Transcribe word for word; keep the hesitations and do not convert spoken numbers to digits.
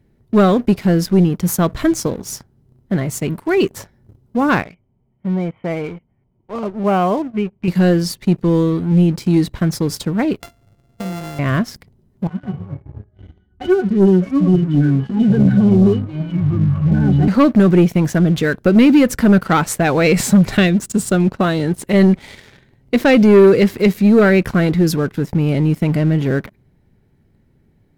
Well, because we need to sell pencils. And I say, great. Why? And they say, well, well be- because people need to use pencils to write. And I ask, why? I hope nobody thinks I'm a jerk, but maybe it's come across that way sometimes to some clients. And if I do, if, if you are a client who's worked with me and you think I'm a jerk,